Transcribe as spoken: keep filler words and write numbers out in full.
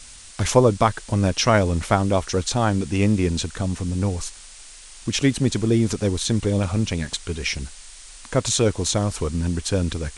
I followed back on their trail and found after a time that the Indians had come from the north, which leads me to believe that they were simply on a hunting expedition, cut a circle southward and then returned to their